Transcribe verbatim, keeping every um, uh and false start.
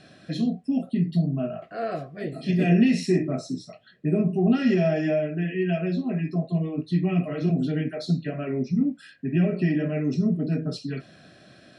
raison pour qu'il tombe malade, ah, oui. qu'il a laissé passer ça. Et donc pour là, il y a, il y a, et la raison, elle est en tant que, par exemple, vous avez une personne qui a mal au genou, eh bien ok, il a mal au genou, peut-être parce qu'il a